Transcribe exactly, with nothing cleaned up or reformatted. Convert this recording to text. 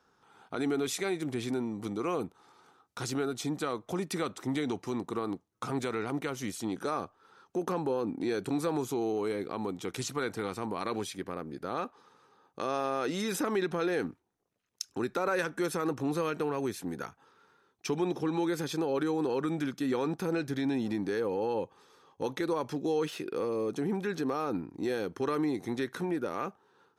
아니면은 시간이 좀 되시는 분들은 가시면은 진짜 퀄리티가 굉장히 높은 그런 강좌를 함께 할 수 있으니까 꼭 한번, 예, 동사무소에 한번 저 게시판에 들어가서 한번 알아보시기 바랍니다. 아, 이삼일팔 님, 우리 딸아이 학교에서 하는 봉사활동을 하고 있습니다. 좁은 골목에 사시는 어려운 어른들께 연탄을 드리는 일인데요. 어깨도 아프고 히, 어, 좀 힘들지만 예 보람이 굉장히 큽니다.